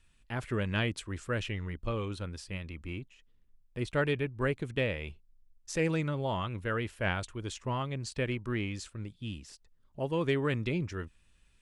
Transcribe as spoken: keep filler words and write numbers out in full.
After a night's refreshing repose on the sandy beach, they started at break of day, sailing along very fast with a strong and steady breeze from the east, although they were in danger of